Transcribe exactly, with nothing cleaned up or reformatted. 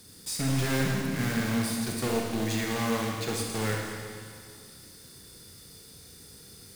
Myslím, že jste to používal často jak